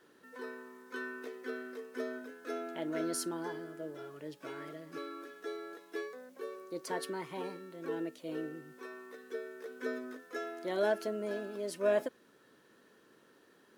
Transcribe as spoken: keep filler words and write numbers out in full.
And when you smile, the world is brighter. You touch my hand and I'm a king. Your love to me is worth